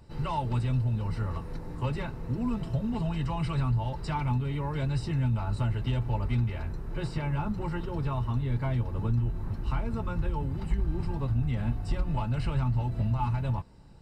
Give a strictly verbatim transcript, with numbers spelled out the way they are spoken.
绕过监控就是了。可见，无论同不同意装摄像头，家长对幼儿园的信任感算是跌破了冰点。这显然不是幼教行业该有的温度。孩子们得有无拘无束的童年，监管的摄像头恐怕还得往。